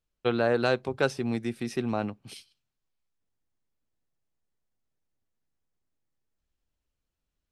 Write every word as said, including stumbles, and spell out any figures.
Pero la de la época sí muy difícil, mano.